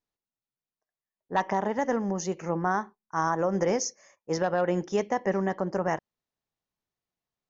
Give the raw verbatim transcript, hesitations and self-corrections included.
La carrera del músic romà a Londres es va veure inquieta per una controvèrsia.